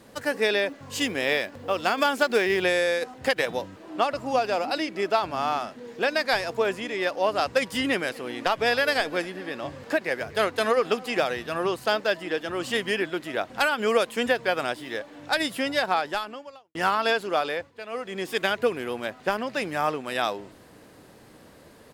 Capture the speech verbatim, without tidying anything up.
အခက်ခဲလဲရှိမယ်လမ်းပန်းဆက်သွယ်ရေးလဲခက်တယ်ပေါ့နောက်တစ်ခုကကြတော့အဲ့ဒီဒေသမှာလက်နက်ကင်အဖွဲ့အစည်းတွေရဲ့ဩဇာတိတ်ကြီးနေမယ်ဆိုရင်ဒါပဲလက်နက်ကင်အဖွဲ့အစည်းဖြစ်ဖြစ်နော်ခက်တယ်ဗျကျွန်တော်ကျွန်တော်တို့လုတ်ကြည့်တာတွေကျွန်တော်တို့စမ်းသပ်ကြည့်တယ်ကျွန်တော်တို့ရှေ့ပြေးတွေလွတ်ကြည့်တာအဲ့ဒါမျိုးတော့ချွင်းချက်ပြဿနာရှိတယ်အဲ့ဒီချွင်းချက်ဟာယာနှုံးဘလောက်များလဲဆိုတာလဲကျွန်တော်တို့ဒီနေ့စစ်တမ်းထုတ်နေတော့မယ်ယာနှုံးသိမ့်များလို့မရဘူး